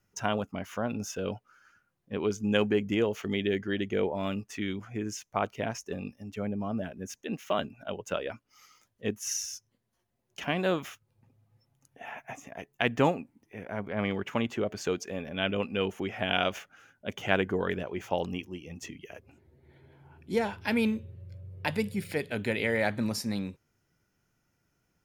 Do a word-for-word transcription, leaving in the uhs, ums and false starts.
time with my friends. So it was no big deal for me to agree to go on to his podcast and, and join him on that. And it's been fun, I will tell you. It's kind of, I, I don't, I, I mean, we're twenty-two episodes in, and I don't know if we have a category that we fall neatly into yet. Yeah. I mean, I think you fit a good area. I've been listening